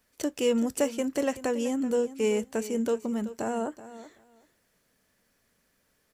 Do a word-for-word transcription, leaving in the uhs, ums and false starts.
Esto que mucha gente la está viendo, que está siendo comentada.